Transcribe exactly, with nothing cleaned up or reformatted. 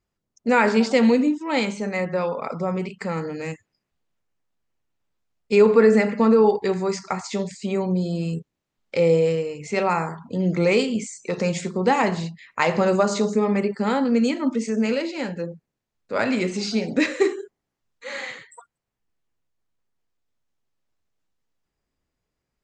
Não, a gente tem muita influência, né, do, do americano, né? Eu, por exemplo, quando eu, eu vou es- assistir um filme, é, sei lá, em inglês, eu tenho dificuldade. Aí quando eu vou assistir um filme americano, menino, não precisa nem legenda. Tô ali assistindo.